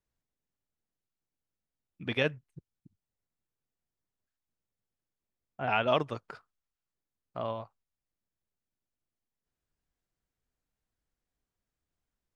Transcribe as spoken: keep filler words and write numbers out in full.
بجد؟ على ارضك؟ اه.